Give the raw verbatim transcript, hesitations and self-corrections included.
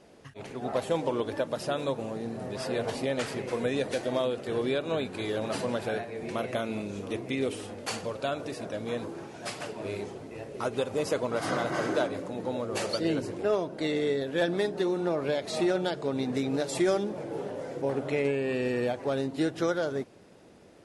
Preocupación por lo que está pasando, como bien decía recién, es decir, por medidas que ha tomado este gobierno y que de alguna forma ya marcan despidos importantes y también eh, advertencia con relación a las paritarias. ¿Cómo, cómo lo replantea? Sí, no, que realmente uno reacciona con indignación porque a cuarenta y ocho horas de